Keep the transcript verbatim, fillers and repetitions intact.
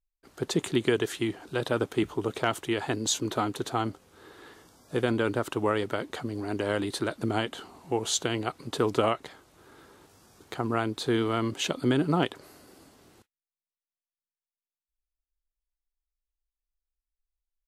Particularly good if you let other people look after your hens from time to time. They then don't have to worry about coming round early to let them out or staying up until dark. Come round to um, shut them in at night.